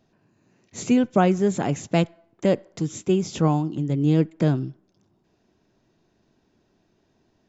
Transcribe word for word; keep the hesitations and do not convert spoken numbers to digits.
steel prices are expected to stay strong in the near term